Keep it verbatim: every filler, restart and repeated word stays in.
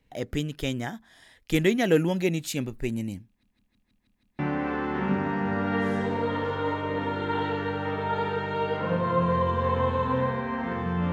e piny Kenya, kendo inyalo luonge ni chiemb pinyni.